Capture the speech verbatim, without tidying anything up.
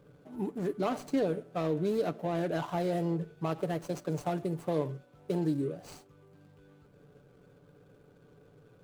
last year, uh, we acquired a high-end market access consulting firm in the U S.